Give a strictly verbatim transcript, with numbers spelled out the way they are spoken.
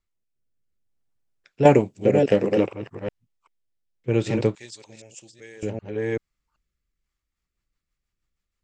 Claro, Claro, claro, claro, claro. Pero siento que es como súper, eh,